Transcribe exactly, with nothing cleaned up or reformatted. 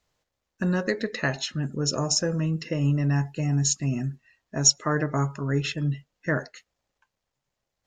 Another detachment was also maintained in Afghanistan as part of Operation Herrick.